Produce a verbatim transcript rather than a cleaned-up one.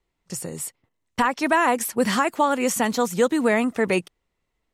Pack your bags with high-quality essentials you'll be wearing for vacation.